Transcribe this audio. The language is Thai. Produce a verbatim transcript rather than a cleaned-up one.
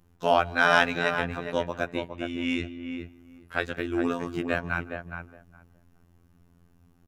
ก่อนหน้านี้ก็ยังทำตัวปกติดีใครจะไปรู้แล้วว่าคิดแบบนั้น